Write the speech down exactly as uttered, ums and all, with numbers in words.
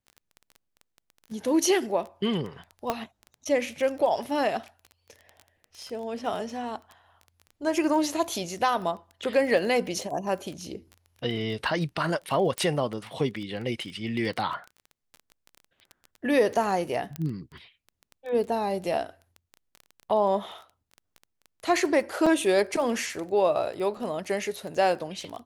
你都见过？嗯，哇，见识真广泛呀。行，我想一下，那这个东西它体积大吗？就跟人类比起来，它的体积诶，它一般的，反正我见到的会比人类体积略大。略大一点，嗯，略大一点。哦，它是被科学证实过有可能真实存在的东西吗？